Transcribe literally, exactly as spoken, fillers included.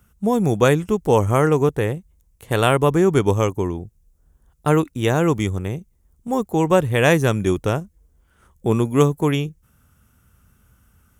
মই মোবাইলটো পঢ়াৰ লগতে খেলাৰ বাবেও ব্যৱহাৰ কৰোঁ আৰু ইয়াৰ অবিহনে মই ক'ৰবাত হেৰাই যাম দেউতা। অনুগ্ৰহ কৰি